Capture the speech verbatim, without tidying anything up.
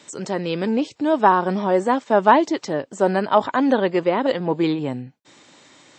das Unternehmen nicht nur Warenhäuser verwaltete, sondern auch andere Gewerbeimmobilien.